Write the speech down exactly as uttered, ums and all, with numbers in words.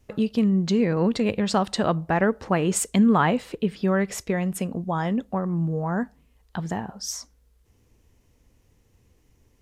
you can do to get yourself to a better place in life if you're experiencing one or more of those.